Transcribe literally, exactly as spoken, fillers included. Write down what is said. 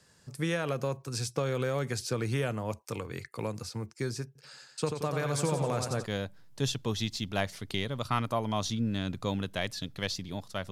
Vielä totta, siis toi oli oikeasti, se oli hieno otteluviikko Lontoossa, mutta kyllä sitten sotaan vielä suomalaista. Tussenpositie blijft verkeren. We gaan het allemaal zien de komende tijd. Het is een kwestie die ongetwijfeld